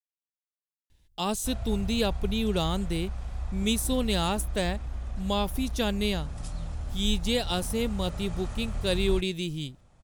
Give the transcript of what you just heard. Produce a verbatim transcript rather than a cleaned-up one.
अस तुं'दी अपनी उड़ान दे मिस होने आस्तै माफी चाह्न्ने आं की जे असें मती बुकिंग करी ओड़ी दी ही।